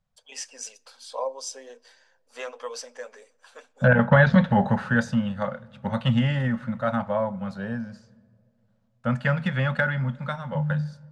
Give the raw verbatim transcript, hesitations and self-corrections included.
esquisito. Só você vendo para você entender. É, eu conheço muito pouco. Eu fui assim, ro- tipo, Rock in Rio, fui no Carnaval algumas vezes. Tanto que ano que vem eu quero ir muito no Carnaval. Faz